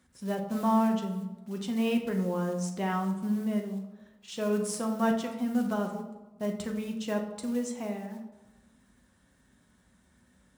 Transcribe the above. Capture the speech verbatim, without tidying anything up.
so that the margin, which an apron was down from the middle, showed so much of him above it that to reach up to his hair.